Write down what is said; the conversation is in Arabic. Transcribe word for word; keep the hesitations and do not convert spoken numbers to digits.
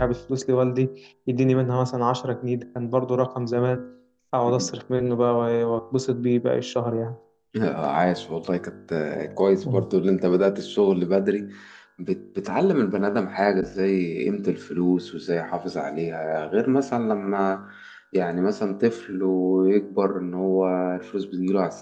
بفلوس لوالدي يديني منها مثلا عشرة جنيه، ده كان برضو رقم زمان، أقعد أصرف منه بقى و- وأتبسط بيه باقي الشهر يعني. عاش والله. كانت كويس مم. برضو اللي انت بدأت الشغل بدري. بت- بتعلم البني آدم حاجة زي قيمة الفلوس وازاي يحافظ عليها، غير مثلا لما يعني مثلا طفل ويكبر ان هو الفلوس بتجيله على